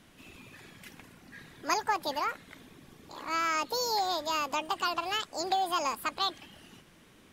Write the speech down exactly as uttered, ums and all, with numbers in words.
ಮಲ್ಕೋತಿದ್ರು. ಅತಿ ದೊಡ್ಡ ಕಳ್ಳರನ್ನ individual separate